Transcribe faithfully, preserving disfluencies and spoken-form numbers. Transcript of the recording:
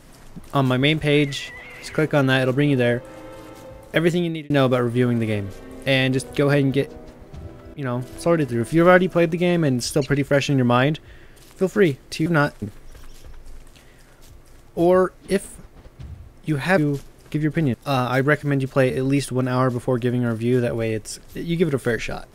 on my main page. Just click on that, it'll bring you there. Everything you need to know about reviewing the game. And just go ahead and get, you know, sorted through. If you've already played the game and it's still pretty fresh in your mind, feel free to not. Or if you have to give your opinion, uh, I recommend you play at least one hour before giving a review. That way it's you give it a fair shot.